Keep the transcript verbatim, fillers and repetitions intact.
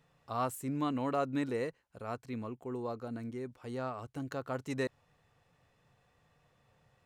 ಆ ಸಿನ್ಮಾ ನೋಡಾದ್ಮೇಲೆ ರಾತ್ರಿ ಮಲ್ಕೊಳುವಾಗ ನಂಗೆ ಭಯ, ಆತಂಕ ಕಾಡ್ತಿದೆ.